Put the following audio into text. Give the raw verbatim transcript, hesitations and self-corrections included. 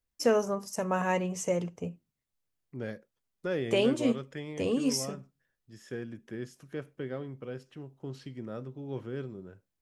se elas não se amarrarem em C L T. Né? Daí ainda agora Entende? tem Tem aquilo isso. lá de C L T, se tu quer pegar um empréstimo consignado com o governo, né?